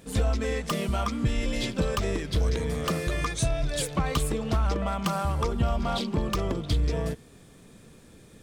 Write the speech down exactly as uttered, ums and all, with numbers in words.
Somebody mamili dole dole. Spicy one mama, onyo mambu no be.